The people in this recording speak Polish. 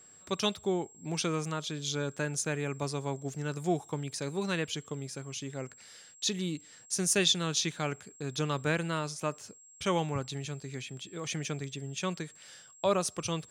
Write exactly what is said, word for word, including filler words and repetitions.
W początku muszę zaznaczyć, że ten serial bazował głównie na dwóch komiksach, dwóch najlepszych komiksach o She-Hulk, czyli Sensational She-Hulk Johna Byrna z lat przełomu lat dziewięćdziesiątych i osiemdziesiątych dziewięćdziesiątych oraz z początku